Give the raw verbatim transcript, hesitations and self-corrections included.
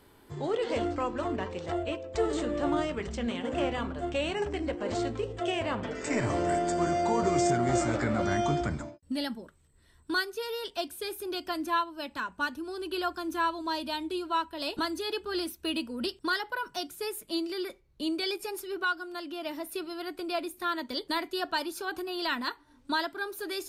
ഒരു health problem ഉണ്ടാക്കില്ല. ഏറ്റവും ശുദ്ധമായ വെളിച്ചെണ്ണയാണ് കേരാമൃത്. കേരളത്തിന്റെ പരിശുദ്ധി കേരാമൃത്. നിലമ്പൂർ മഞ്ചേരിയിൽ എക്സൈസിന്റെ കഞ്ചാവ് വേട്ട. പതിമൂന്ന് കിലോ കഞ്ചാവുമായി രണ്ട് യുവാക്കളെ മഞ്ചേരി പോലീസ് പിടികൂടി. മലപ്പുറം എക്സൈസ് ഇന്റലിജൻസ് വിഭാഗം നൽകിയ രഹസ്യ വിവരത്തിന്റെ അടിസ്ഥാനത്തിൽ നടത്തിയ പരിശോധനയിലാണ് മലപ്പുറം സ്വദേശി